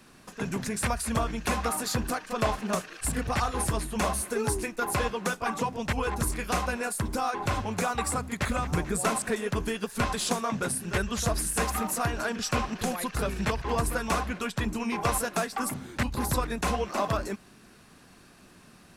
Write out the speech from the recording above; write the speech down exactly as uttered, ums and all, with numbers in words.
Denn du klingst maximal wie ein Kind, das sich im Takt verlaufen hat. Skippe alles, was du machst, denn es klingt, als wäre Rap ein Job und du hättest gerade deinen ersten Tag und gar nichts hat geklappt. Mit Gesangskarriere wäre für dich schon am besten, denn du schaffst es sechzehn Zeilen, einen bestimmten Ton zu treffen. Doch du hast einen Makel, durch den du nie was erreicht ist. Du triffst zwar den Ton, aber im